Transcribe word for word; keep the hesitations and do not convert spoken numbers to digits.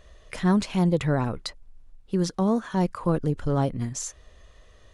Count handed her out. He was all high courtly politeness.